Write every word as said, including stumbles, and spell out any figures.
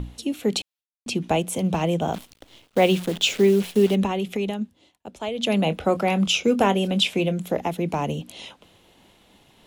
Thank you for tuning to Bites in Body Love. Ready for true food and body freedom? Apply to join my program, True Body Image Freedom for Every Body.